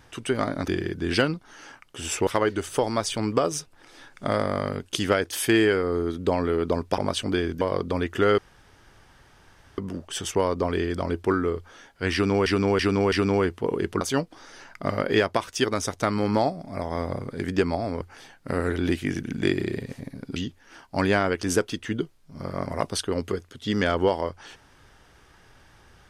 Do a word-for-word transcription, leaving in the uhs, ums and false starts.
tout un des, des jeunes, que ce soit un travail de formation de base euh, qui va être fait euh, dans le dans le formation des dans les clubs, ou que ce soit dans les dans les pôles régionaux, régionaux, régionaux, régionaux et et pôles nations. Euh, et à partir d'un certain moment, alors euh, évidemment, euh, les, les en lien avec les aptitudes, euh, voilà, parce qu'on peut être petit mais avoir euh,